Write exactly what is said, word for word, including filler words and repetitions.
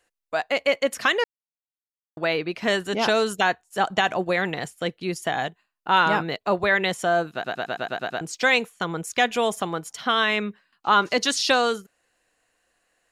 but it, it's kind of a way because it yeah. shows that that awareness, like you said, um, yeah. awareness of strength, someone's schedule, someone's time. Um, it just shows